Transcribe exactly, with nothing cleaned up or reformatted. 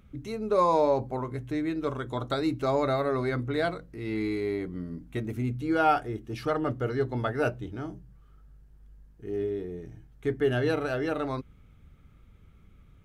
Entiendo, por lo que estoy viendo recortadito ahora, ahora lo voy a ampliar, eh, que en definitiva este, Schwarman perdió con Baghdatis, ¿no? Eh, qué pena, había, había remontado.